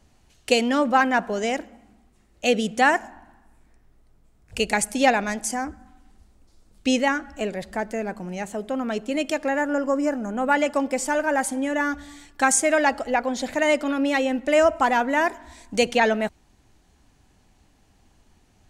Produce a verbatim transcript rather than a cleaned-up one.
que no van a poder evitar que Castilla-La Mancha pida el rescate de la comunidad autónoma. Y tiene que aclararlo el Gobierno. No vale con que salga la señora Casero, la, la consejera de Economía y Empleo, para hablar de que a lo mejor